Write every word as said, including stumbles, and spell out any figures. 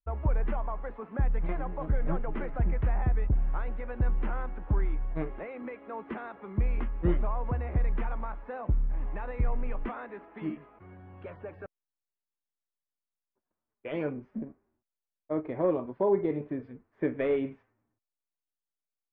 I would've thought my wrist was magic, and I'm fucking on your bitch like it's a habit. I ain't giving them time to breathe. They ain't make no time for me. So I went ahead and got them myself. Now they owe me a finder's fee. Guess that's a Damn. Okay, hold on. Before we get into Survey's